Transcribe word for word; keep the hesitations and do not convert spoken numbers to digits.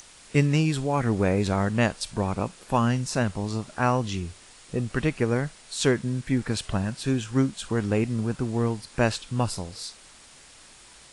In these waterways our nets brought up fine samples of algae, in particular certain fucus plants whose roots were laden with the world's best mussels.